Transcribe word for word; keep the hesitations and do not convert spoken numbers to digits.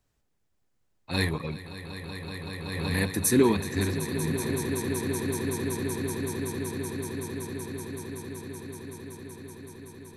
ايوه ايوه، يعني هي بتتسلق وتتهرس.